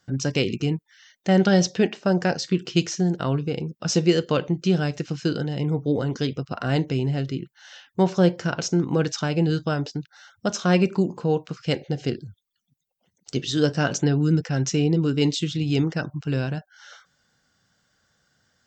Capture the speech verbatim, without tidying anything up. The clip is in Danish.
han så galt igen, da Andreas Pynt for en gang skyld kiksede en aflevering og serverede bolden direkte for fødderne af en Hobro-angriber på egen banehalvdel, hvor Frederik Carlsen måtte trække nødbremsen og trække et gult kort på kanten af feltet. Det betyder, at Carlsen er ude med karantæne mod Vendsyssel i hjemmekampen på lørdag,